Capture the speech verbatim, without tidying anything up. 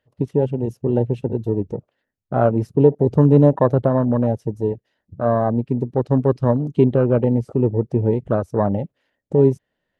সবকিছুই আসলে স্কুল লাইফের সাথে জড়িত। আর স্কুলের প্রথম দিনের কথাটা আমার মনে আছে যে আহ, আমি কিন্তু প্রথম প্রথম কিন্ডার গার্ডেন স্কুলে ভর্তি হই ক্লাস ওয়ানে। তো